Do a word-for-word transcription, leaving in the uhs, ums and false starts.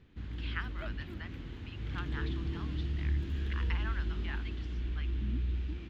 camera that's, that's being put on national television there. I, I don't know, the whole yeah. thing just, like,